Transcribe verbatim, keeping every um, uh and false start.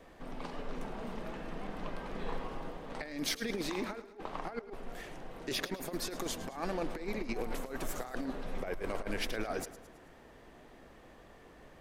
Entschuldigen Sie, hallo, hallo. Ich komme vom Zirkus Barnum und Bailey und wollte fragen, weil wir noch eine Stelle als